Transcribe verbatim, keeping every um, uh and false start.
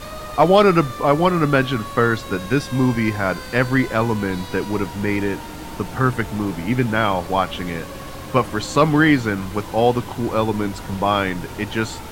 I wanted to I wanted to mention first that this movie had every element that would have made it the perfect movie, even now watching it. But for some reason, with all the cool elements combined, it just